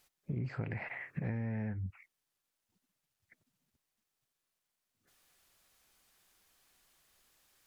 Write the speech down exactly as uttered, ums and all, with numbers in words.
Híjole. eh,